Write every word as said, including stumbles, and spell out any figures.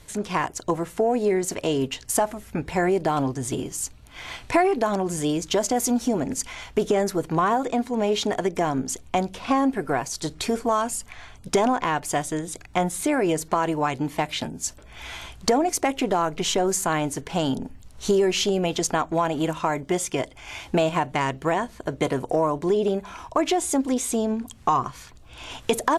and cats over four years of age suffer from periodontal disease. Periodontal disease, just as in humans, begins with mild inflammation of the gums and can progress to tooth loss, dental abscesses, and serious body-wide infections. Don't expect your dog to show signs of pain. He or she may just not want to eat a hard biscuit, may have bad breath, a bit of oral bleeding, or just simply seem off. It's up